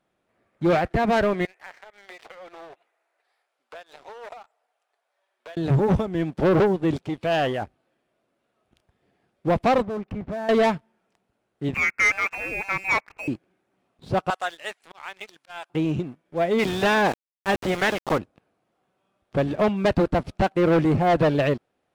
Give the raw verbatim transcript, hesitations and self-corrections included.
يعتبر من أهم العلوم، بل هو بل هو من فروض الكفاية. وفرض الكفاية إذا كان سقط الإثم عن الباقين، وإلا أثم الكل. فالأمة تفتقر لهذا العلم.